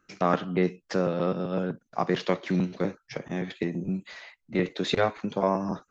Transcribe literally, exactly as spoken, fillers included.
target eh, aperto a chiunque, cioè perché diretto sia appunto a